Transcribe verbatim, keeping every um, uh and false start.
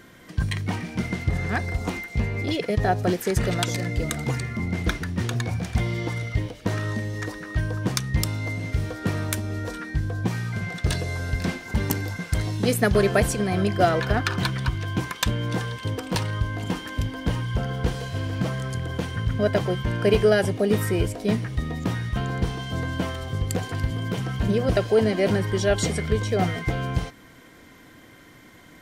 Так. И это от полицейской машинки у нас. Есть в наборе пассивная мигалка. Вот такой кореглазый полицейский. И вот такой, наверное, сбежавший заключенный.